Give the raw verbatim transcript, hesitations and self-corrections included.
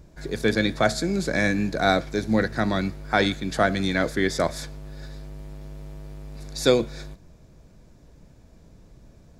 if there's any questions, and uh, there's more to come on how you can try Minion out for yourself. So